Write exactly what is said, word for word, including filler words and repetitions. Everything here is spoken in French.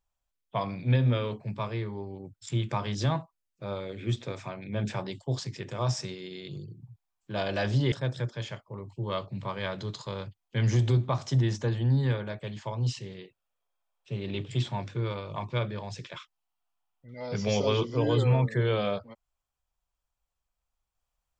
Enfin, même euh, comparé au prix parisien, euh, juste, enfin, même faire des courses, et cetera, c'est, la, la vie est très, très, très chère pour le coup, à comparer à d'autres, euh, même juste d'autres parties des États-Unis, euh, la Californie, c'est, c'est, les prix sont un peu, euh, un peu aberrants, c'est clair. Ouais, Mais c'est bon, ça, j'ai heureux- vu. heureusement que, euh, euh, ouais.